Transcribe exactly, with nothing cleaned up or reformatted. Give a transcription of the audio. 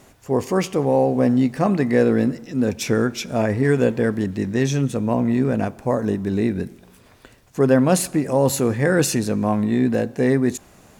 For first of all, when ye come together in, in the church, I hear that there be divisions among you, and I partly believe it. For there must be also heresies among you, that they which